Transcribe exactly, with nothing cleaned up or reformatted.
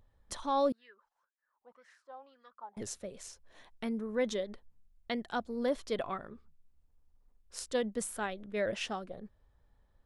tall youth with a stony look on his face, and rigid and uplifted arm, stood beside Vereshchagin.